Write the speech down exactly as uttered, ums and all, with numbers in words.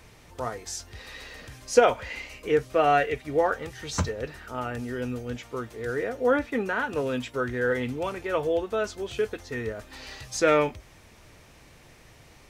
price. So if uh, if you are interested uh, and you're in the Lynchburg area, or if you're not in the Lynchburg area and you want to get a hold of us, we'll ship it to you. So